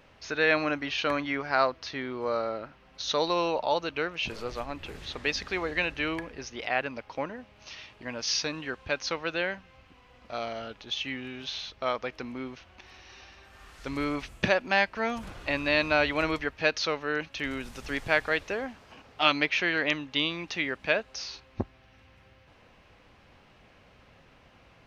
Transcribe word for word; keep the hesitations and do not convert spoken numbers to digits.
Today I'm going to be showing you how to uh, solo all the dervishes as a hunter. So basically what you're going to do is the ad in the corner. You're going to send your pets over there. Uh, just use uh, like the move the move pet macro, and then uh, you want to move your pets over to the three pack right there. Uh, make sure you're MDing to your pets.